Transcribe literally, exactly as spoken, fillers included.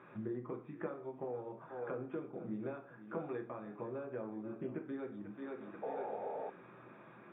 美國之間嗰個緊張局面咧，今個禮拜嚟講咧就變得比較嚴，比較嚴，比較嚴。